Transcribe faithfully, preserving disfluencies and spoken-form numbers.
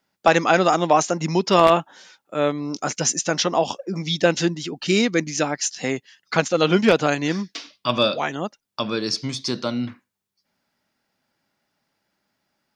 bei dem einen oder anderen war es dann die Mutter. Ähm, also das ist dann schon auch irgendwie dann, finde ich, okay, wenn du sagst, hey, du kannst an Olympia teilnehmen. Aber, why not? Aber das müsste ja dann